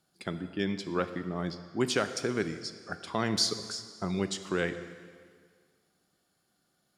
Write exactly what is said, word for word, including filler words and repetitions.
can begin to recognize which activities are time sucks and which create